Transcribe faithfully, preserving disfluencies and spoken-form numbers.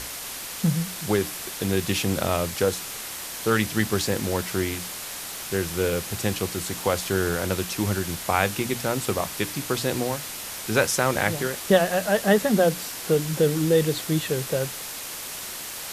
mm-hmm. with an addition of just thirty-three percent more trees. There's the potential to sequester another two hundred five gigatons, so about fifty percent more. Does that sound accurate? Yeah, yeah I, I think that's the, the latest research that